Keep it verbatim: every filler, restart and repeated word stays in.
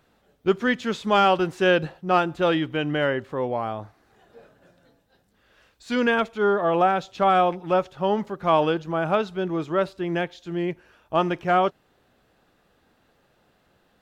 The preacher smiled and said, "Not until you've been married for a while." Soon after our last child left home for college, my husband was resting next to me on the couch.